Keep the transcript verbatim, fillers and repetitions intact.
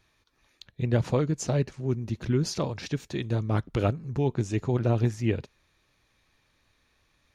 In der Folgezeit wurden die Klöster und Stifte in der Mark Brandenburg säkularisiert.